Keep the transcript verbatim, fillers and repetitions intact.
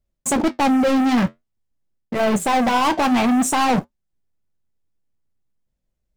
xong quyết tâm đi nha. Rồi sau đó qua ngày hôm sau